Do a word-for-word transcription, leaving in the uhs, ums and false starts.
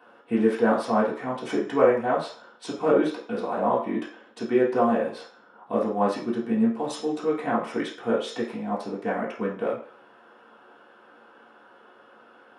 He lived outside a counterfeit dwelling house, supposed, as I argued, to be a dyer's. Otherwise it would have been impossible to account for his perch sticking out of the garret window.